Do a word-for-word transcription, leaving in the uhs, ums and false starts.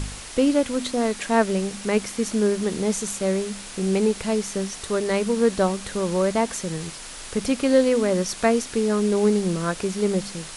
speed at which they are traveling makes this movement necessary in many cases to enable the dog to avoid accidents, particularly where the space beyond the winning mark is limited.